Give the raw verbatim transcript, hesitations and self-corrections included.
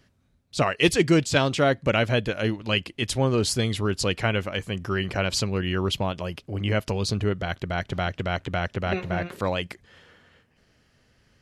Sorry, it's a good soundtrack, but I've had to, I, like, it's one of those things where it's, like, kind of, I think, Green, kind of similar to your response, like, when you have to listen to it back to back to back to back to back to back mm-hmm. to back for, like,